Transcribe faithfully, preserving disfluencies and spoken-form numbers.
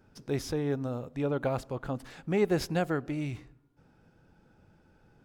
They say in the, the other gospel accounts, may this never be.